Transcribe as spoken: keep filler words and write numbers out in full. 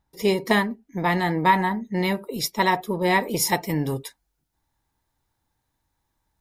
Guztietan, banan-banan neuk instalatu behar izaten dut.